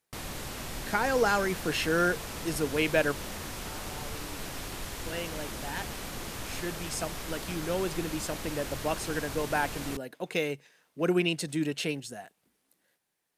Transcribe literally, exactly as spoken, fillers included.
Kyle Lowry for sure is a way better playing like that. Should be something like, you know, is going to be something that the Bucks are going to go back and be like, okay, what do we need to do to change that?